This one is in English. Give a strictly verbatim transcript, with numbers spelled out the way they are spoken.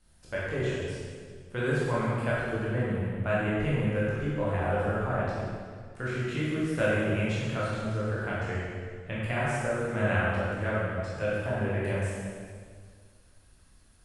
expectations, for this woman kept the dominion by the opinion that the people had of her piety, for she chiefly studied the ancient customs of her country, and cast those men out of the government that offended against